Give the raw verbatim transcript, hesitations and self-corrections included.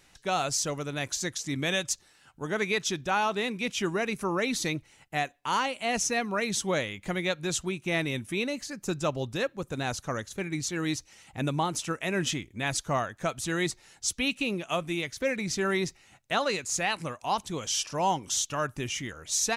discuss over the next sixty minutes. We're going to get you dialed in, get you ready for racing at I S M Raceway. Coming up this weekend in Phoenix, it's a double dip with the NASCAR Xfinity Series and the Monster Energy NASCAR Cup Series. Speaking of the Xfinity Series, Elliott Sadler off to a strong start this year. Second